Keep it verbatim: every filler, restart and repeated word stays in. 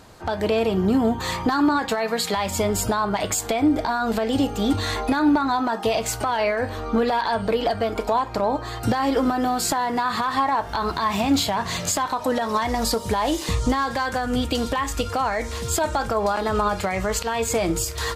Pagre-renew ng mga driver's license na ma-extend ang validity ng mga mag-e-expire mula Abril twenty-four dahil umano sa nahaharap ang ahensya sa kakulangan ng supply na gagamiting plastic card sa paggawa ng mga driver's license.